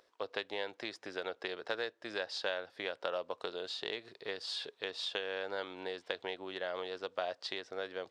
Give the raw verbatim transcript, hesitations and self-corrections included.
ott egy ilyen tíz-tizenöt éve, tehát egy tízessel fiatalabb a közönség, és, és nem néztek még úgy rám, hogy ez a bácsi, ez a negyven